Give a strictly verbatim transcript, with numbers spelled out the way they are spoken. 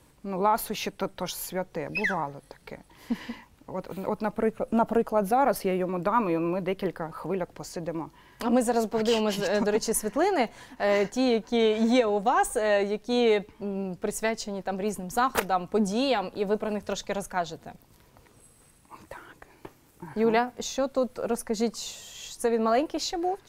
Ну, ласощі то, то ж святе, бувало таке. От, от наприклад, наприклад, зараз я йому дам, і ми декілька хвиляк посидимо. А ми зараз подивимося, до речі, світлини, ті, які є у вас, які присвячені там різним заходам, подіям, і ви про них трошки розкажете. Так. Ага. Юля, що тут, розкажіть, це він маленький ще був?